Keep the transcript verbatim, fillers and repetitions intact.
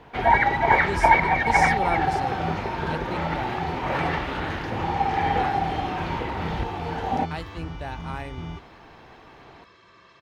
This, this is what I'm saying. I think that I think that I'm